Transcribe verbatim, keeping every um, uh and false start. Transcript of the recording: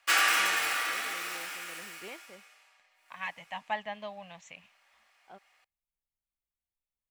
De los ingleses. Ajá, te está faltando uno, sí.